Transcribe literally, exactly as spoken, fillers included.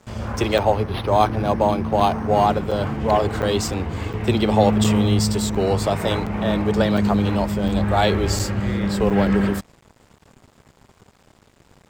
Didn't get a whole heap of strike, and they were bowling quite wide of the right of the crease and didn't give a whole opportunities to score. So I think, and with Lehmo coming in not feeling that great, it was sort of what I'm looking for.